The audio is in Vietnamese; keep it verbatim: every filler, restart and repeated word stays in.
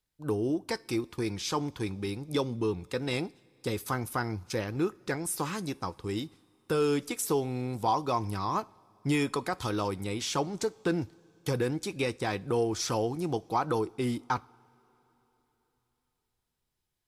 Đủ các kiểu thuyền sông thuyền biển dông bườm cánh én, chạy phăng phăng rẽ nước trắng xóa như tàu thủy. Từ chiếc xuồng vỏ gòn nhỏ như con cá thòi lòi nhảy sống rất tinh, cho đến chiếc ghe chài đồ sộ như một quả đồi y ạch.